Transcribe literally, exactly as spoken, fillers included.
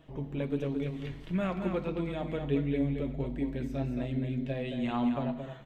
To play पे जाओगे तो मैं आपको बता दूं यहाँ पर ड्रीम इलेवन पर कोई भी पैसा नहीं मिलता है। यहाँ पर